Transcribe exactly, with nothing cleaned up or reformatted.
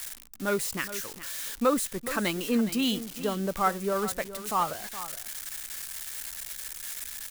Most natural. Most becoming, indeed, on the part of your respected father.